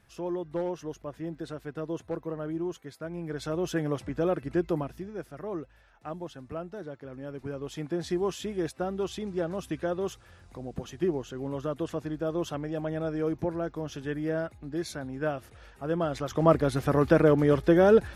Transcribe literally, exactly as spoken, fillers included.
Solo dos los pacientes afectados por coronavirus que están ingresados en el Hospital Arquitecto Marcide de Ferrol, ambos en planta, ya que la unidad de cuidados intensivos sigue estando sin diagnosticados como positivos, según los datos facilitados a media mañana de hoy por la Consellería de Sanidad. Además, las comarcas de Ferrolterra y Ortegal